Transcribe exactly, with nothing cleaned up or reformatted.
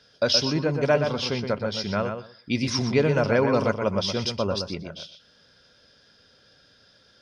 Assoliren gran ressò internacional i difongueren arreu les reclamacions palestines.